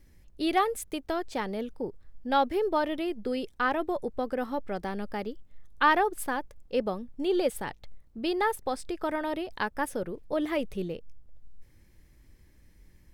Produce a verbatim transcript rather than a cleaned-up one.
ଇରାନସ୍ଥିତ ଚ୍ୟାନେଲକୁ ନଭେମ୍ବରରେ ଦୁଇ ଆରବ ଉପଗ୍ରହ ପ୍ରଦାନକାରୀ ଆରବସାଟ୍ ଏବଂ ନିଲେସାଟ୍ ବିନା ସ୍ପଷ୍ଟୀକରଣରେ ଆକାଶରୁ ଓହ୍ଲାଇଥିଲେ ।